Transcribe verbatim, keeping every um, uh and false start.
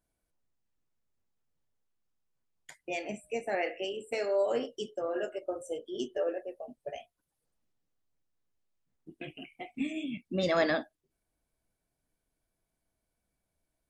Tienes que saber qué hice hoy y todo lo que conseguí, todo lo que compré. Mira, bueno,